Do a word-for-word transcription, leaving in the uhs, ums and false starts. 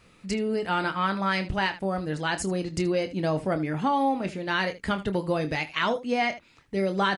do it on an online platform. There's lots of ways to do it, you know, from your home. If you're not comfortable going back out yet, there are lots